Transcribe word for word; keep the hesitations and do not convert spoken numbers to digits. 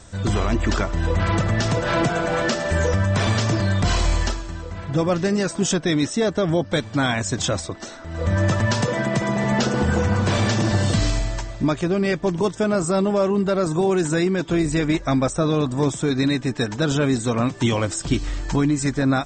Zoran Ćuka. Добар ден, ја слушате емисијата во петнаесет часот. Македонија е подготвена за нова рунда разговори за името, изјави амбасадорот во Соединетите држави Зоран Јолевски. Војниците на